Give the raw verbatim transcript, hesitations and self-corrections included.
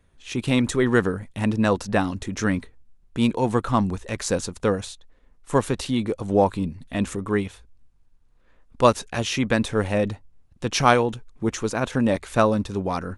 She came to a river and knelt down to drink, being overcome with excess of thirst, for fatigue of walking and for grief. But as she bent her head, the child, which was at her neck, fell into the water,